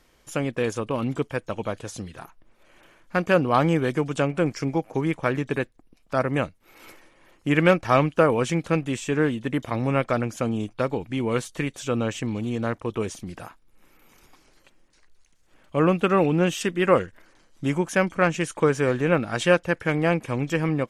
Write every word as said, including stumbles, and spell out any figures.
성에 대해서도 언급했다고 밝혔습니다. 한편 왕이 외교부장 등 중국 고위 관리들에 따르면 이르면 다음 달 워싱턴 디씨를 이들이 방문할 가능성이 있다고 미 월스트리트 저널 신문이 이날 보도했습니다. 언론들은 오는 십일월 미국 샌프란시스코에서 열리는 아시아 태평양 경제협력